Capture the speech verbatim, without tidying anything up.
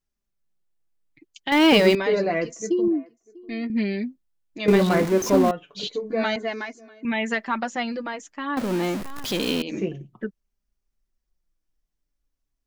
É, eu Tudo ser imagino que elétrico sim. Uhum. Eu seria imagino mais que sim. ecológico do que o Mas é gás. mais, mas acaba saindo mais caro, né? Porque Sim.